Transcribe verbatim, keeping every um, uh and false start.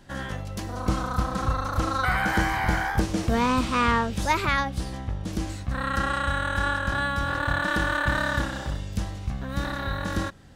Warehouse. Warehouse.